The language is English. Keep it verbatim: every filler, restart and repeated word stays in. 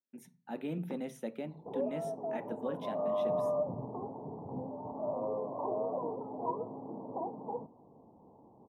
Again finished second to Nis at the World Championships.